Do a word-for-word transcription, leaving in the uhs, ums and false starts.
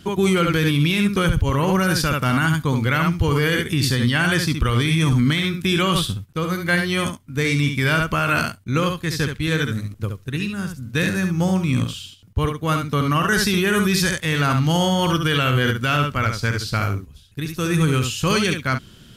cuyo advenimiento es por obra de Satanás con gran poder y señales y prodigios mentirosos, todo engaño de iniquidad para los que se pierden, doctrinas de demonios, por cuanto no recibieron, dice, el amor de la verdad para ser salvos. Cristo dijo, yo soy el camino.